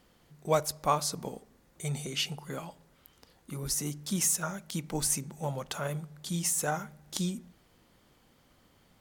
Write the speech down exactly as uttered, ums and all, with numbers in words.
What's possible in Haitian Creole? You will say qui ça, qui possible. One more time. Qui ça, qui